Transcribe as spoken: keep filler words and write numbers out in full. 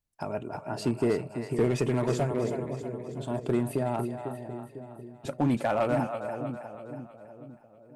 a verla. Así que creo que sería una cosa que es una experiencia única, la verdad.